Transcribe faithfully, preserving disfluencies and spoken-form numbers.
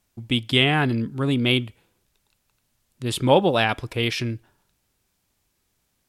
began and really made this mobile application